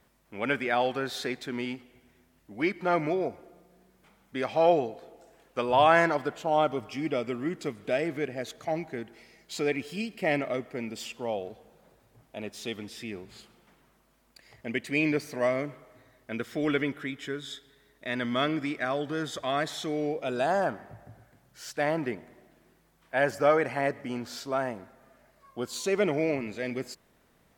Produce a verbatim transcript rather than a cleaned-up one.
And one of the elders said to me, "Weep no more. Behold, the Lion of the tribe of Judah, the Root of David, has conquered, so that he can open the scroll and its seven seals." And between the throne and the four living creatures, and among the elders, I saw a lamb standing as though it had been slain, with seven horns and with